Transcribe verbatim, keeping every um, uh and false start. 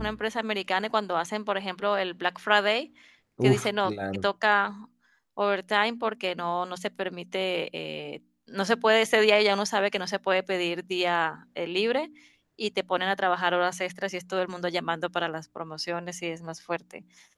una empresa americana, y cuando hacen, por ejemplo, el Black Friday, que Uf, dice, no, que claro. toca overtime porque no, no se permite, eh, no se puede ese día, y ya uno sabe que no se puede pedir día eh, libre, y te ponen a trabajar horas extras y es todo el mundo llamando para las promociones y es más fuerte.